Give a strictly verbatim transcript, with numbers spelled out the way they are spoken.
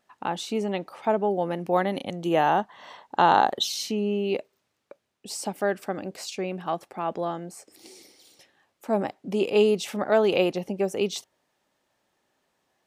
Uh, she's an incredible woman born in India. Uh, she suffered from extreme health problems from the age, from early age. I think it was age